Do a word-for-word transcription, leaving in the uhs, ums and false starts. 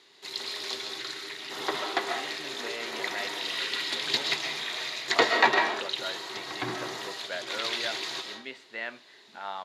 Got those big things that we talked about earlier. You missed them. Um,